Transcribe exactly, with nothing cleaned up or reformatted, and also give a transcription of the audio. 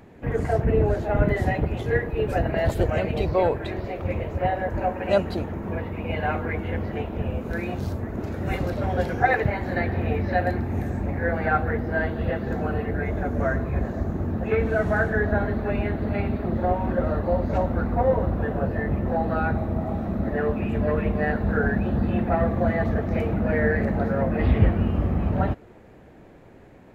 The company was founded in nineteen thirteen by the master of empty boat. Empty. Which began operating ships in eighteen eighty-three. The plane was sold into private hands in nineteen eighty-seven and currently operates nine ships and one integrated tug barge unit. James R. Barker is on his way in today to load our low sulfur coal with Midwest Energy Coal Dock. And they will be loading that for E T power plants at Saint Clair and Monroe, Michigan.